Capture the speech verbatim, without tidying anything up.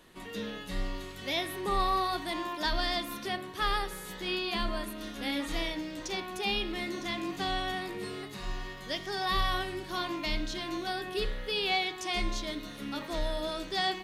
There's more than flowers to pass the hours. There's entertainment and fun. The clown convention will keep the attention of all the